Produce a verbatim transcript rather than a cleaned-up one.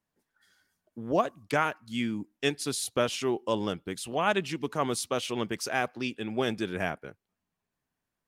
What got you into Special Olympics? Why did you become a Special Olympics athlete, and when did it happen?